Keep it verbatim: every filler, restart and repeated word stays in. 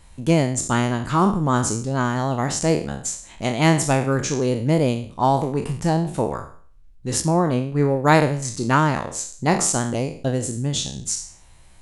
begins by an uncompromising denial of our statements and ends by virtually admitting all that we contend for. This morning we will write of his denials, next Sunday of his admissions.